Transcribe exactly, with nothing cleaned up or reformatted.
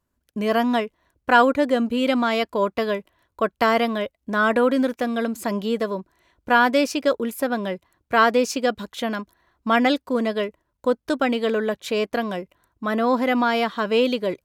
നിറങ്ങൾ, പ്രൗഢഗംഭീരമായ കോട്ടകൾ, കൊട്ടാരങ്ങൾ, നാടോടിനൃത്തങ്ങളും സംഗീതവും, പ്രാദേശിക ഉത്സവങ്ങൾ, പ്രാദേശിക ഭക്ഷണം, മണൽക്കൂനകൾ, കൊത്തുപണികളുള്ള ക്ഷേത്രങ്ങൾ, മനോഹരമായ ഹവേലികൾ